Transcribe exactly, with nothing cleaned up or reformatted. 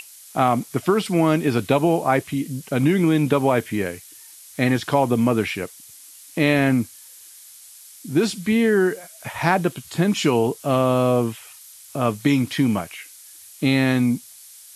Um, the first one is a double I P, a New England double I P A, and it's called the Mothership. And this beer had the potential of of being too much. And